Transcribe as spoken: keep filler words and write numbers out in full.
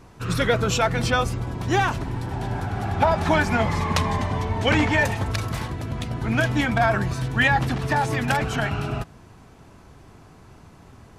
You still got those shotgun shells? Yeah! Pop Quiznos! What do you get when lithium batteries react to potassium nitrate?